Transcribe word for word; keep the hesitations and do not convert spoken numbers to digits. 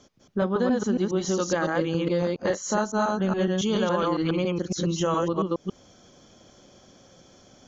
La potenza di questo gathering è stata l'energia e la voglia di mettersi in gioco